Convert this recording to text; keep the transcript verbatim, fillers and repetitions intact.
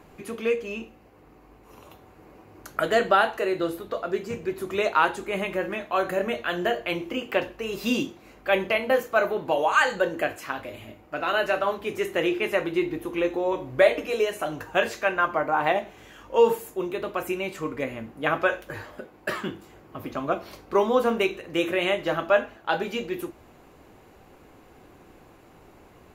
बिचुकले की अगर बात करें दोस्तों तो अभिजीत बिचुकले आ चुके हैं घर में, और घर में अंदर एंट्री करते ही कंटेंडर्स पर वो बवाल बनकर छा गए हैं। बताना चाहता हूं कि जिस तरीके से अभिजीत बिचुकले को बेड के लिए संघर्ष करना पड़ रहा है, उफ, उनके तो पसीने छूट गए हैं। यहाँ पर माफी चाहूंगा, प्रोमोज हम देख देख रहे हैं जहां पर अभिजीत बिचुकले